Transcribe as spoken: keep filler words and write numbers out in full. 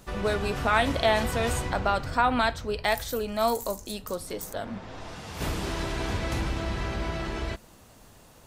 where we find answers about how much we actually know of ecosystem.